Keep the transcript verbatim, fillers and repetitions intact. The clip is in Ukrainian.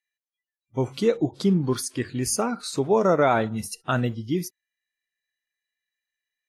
Вовки у кімбурзьких лісах – сувора реальність, а не дідівські